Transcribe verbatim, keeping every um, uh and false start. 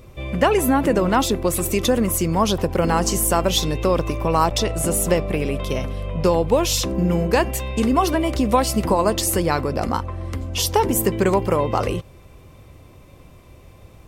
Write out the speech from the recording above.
Da li znate da u našoj poslastičarnici možete pronaći savršene torte i kolače za sve prilike? Doboš, nugat ili možda neki voćni kolač sa jagodama? Šta biste prvo probali?